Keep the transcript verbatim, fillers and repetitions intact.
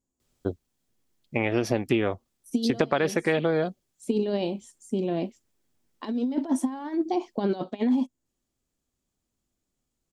en ese sentido. Sí ¿Sí lo te parece que es. es lo ideal? Sí lo es, sí lo es. A mí me pasaba antes, cuando apenas